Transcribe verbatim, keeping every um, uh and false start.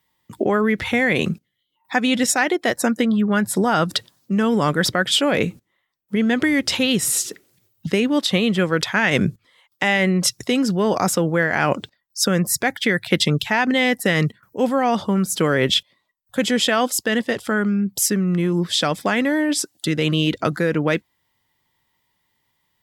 or repairing? Have you decided that something you once loved no longer sparks joy? Remember your tastes. They will change over time, and things will also wear out. So inspect your kitchen cabinets and overall home storage. Could your shelves benefit from some new shelf liners? Do they need a good wipe